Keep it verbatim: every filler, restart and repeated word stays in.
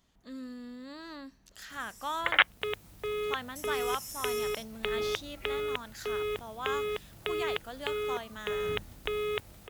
อืมค่ะก็พลอยมั่นใจว่าพลอยเนี่ยเป็นมืออาชีพแน่นอนค่ะเพราะว่าผู้ใหญ่ก็เลือกพลอยมา